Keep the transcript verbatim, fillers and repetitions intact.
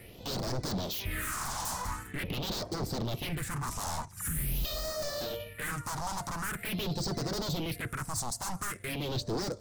Todos. La primera información de servicio. El termómetro marca veintisiete grados en este preciso instante en el exterior.